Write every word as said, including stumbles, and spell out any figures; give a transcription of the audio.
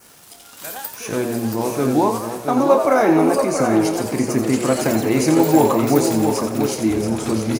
Еще один золотой блок. Там было правильно написано, что тридцать три процента. Если мы блоком восемьдесят нашли из двухсот десяти,